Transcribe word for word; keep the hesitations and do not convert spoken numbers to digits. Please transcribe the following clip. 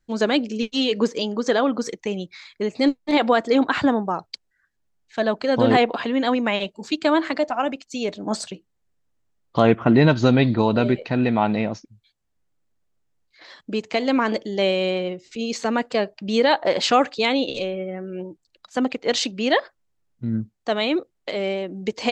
مزمج ليه جزئين، الجزء الاول والجزء التاني. الاثنين هيبقوا هتلاقيهم احلى من بعض. فلو كده دول طيب. هيبقوا حلوين قوي معاك، وفي كمان حاجات عربي كتير مصري. طيب خلينا في ذا ميج، هو ده آه، بيتكلم عن ايه اصلا؟ بيتكلم عن ال- في سمكة كبيرة، آه، شارك يعني، آم، سمكة قرش كبيرة. امم. تمام. آه، بتها...